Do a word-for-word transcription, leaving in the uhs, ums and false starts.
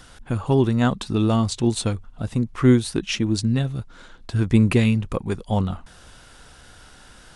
Her holding out to the last also, I think, proves that she was never to have been gained but with honour.